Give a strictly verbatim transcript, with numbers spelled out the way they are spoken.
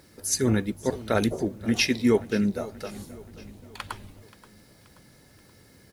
Creazione di portali pubblici di Open Data.